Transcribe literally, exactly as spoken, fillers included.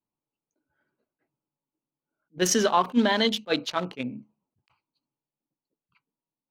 This is often managed by chunking.